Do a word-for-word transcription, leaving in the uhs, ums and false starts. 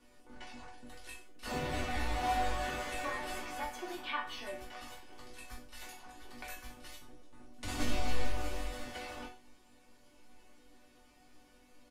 Successfully captured.